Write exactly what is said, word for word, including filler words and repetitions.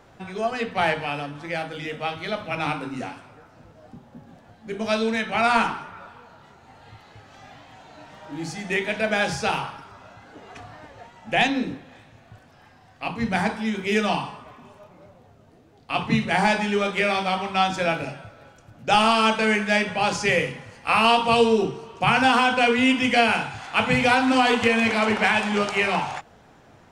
කිව්වම එපා එපා ලම්සික හතලිය එපා කියලා පනහට ගියා. ඉතින් මොකද උනේ පනහ? විසි දෙකට බැස්සා. දැන් අපි පැහැදිලිව කියනවා අපි පැහැදිලිව කියනවා තමුන්නාන්සලාට දහඅට වෙනිදායින් පස්සේ ආපහු පනහට වී ටික අපි ගන්නවයි කියන එක අපි පැහැදිලිව කියනවා.